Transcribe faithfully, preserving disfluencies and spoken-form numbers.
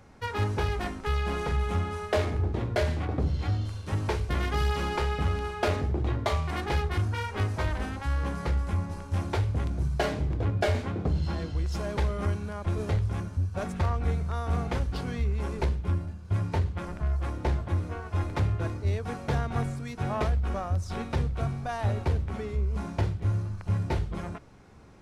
She took a bite of me.